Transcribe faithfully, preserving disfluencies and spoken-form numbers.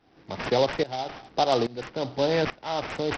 Marcela Ferraz, para além das campanhas, há ações